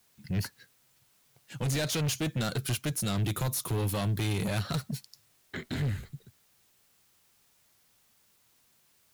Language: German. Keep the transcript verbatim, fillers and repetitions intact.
Und sie hat schon einen Spitna- Spitznamen, die Kotzkurve am B R.